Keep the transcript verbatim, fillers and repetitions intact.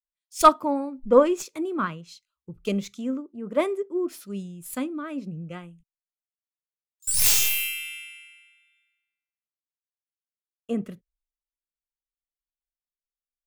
Só com dois animais, o pequeno esquilo e o grande urso, e sem mais ninguém. Entre